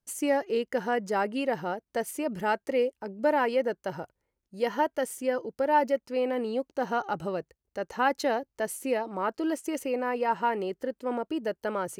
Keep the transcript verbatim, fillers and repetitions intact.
तस्य एकः जागीरः तस्य भ्रात्रे अक्बराय दत्तः, यः तस्य उपराजत्वेन नियुक्तः अभवत्, तथा च तस्य मातुलस्य सेनायाः नेतृत्वम् अपि दत्तमासीत्।